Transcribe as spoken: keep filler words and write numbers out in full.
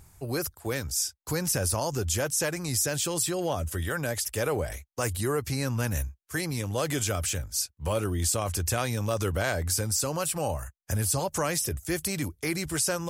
with Quince. Quince has all the jet-setting essentials you'll want for your next getaway, like European linen, premium luggage options, buttery soft Italian leather bags, and so much more. And it's all priced at fifty to eighty percent